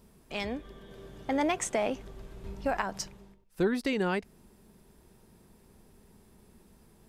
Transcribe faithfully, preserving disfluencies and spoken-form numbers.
In, and the next day, you're out. Thursday night.